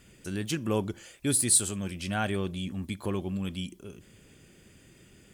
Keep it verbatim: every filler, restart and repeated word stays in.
Leggi il blog. Io stesso sono originario di un piccolo comune di eh,